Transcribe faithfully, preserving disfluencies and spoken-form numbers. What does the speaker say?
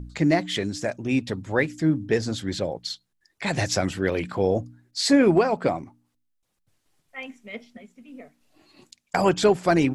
connections that lead to breakthrough business results. God, that sounds really cool. Sue, welcome. Thanks, Mitch. Nice to be here. Oh, it's so funny.